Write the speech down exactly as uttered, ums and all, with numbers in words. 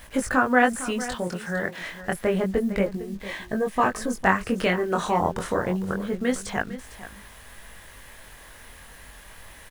His comrades seized hold of her, as they had been bidden, and the fox was back again in the hall before anyone had missed him.